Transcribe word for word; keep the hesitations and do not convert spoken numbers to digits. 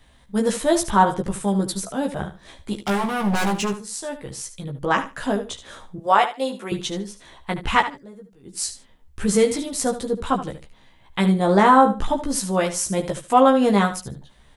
When the first part of the performance was over, the owner and manager of the circus, in a black coat, white knee breeches, and patent leather boots, presented himself to the public, and in a loud, pompous voice made the following announcement: